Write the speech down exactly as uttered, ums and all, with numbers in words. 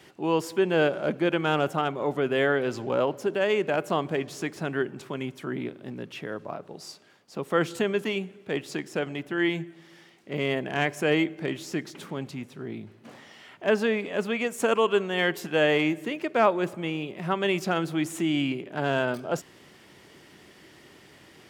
We'll spend a, a good amount of time over there as well today. That's on page six hundred twenty-three in the chair Bibles. So First Timothy, page six seventy-three, and Acts eight, page six twenty-three. As we as we get settled in there today, think about with me how many times we see um, a